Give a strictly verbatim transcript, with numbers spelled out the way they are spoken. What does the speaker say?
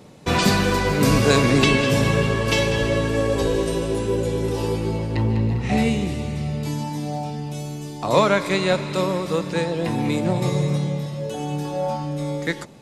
de mí. Hey, ahora que ya todo terminó,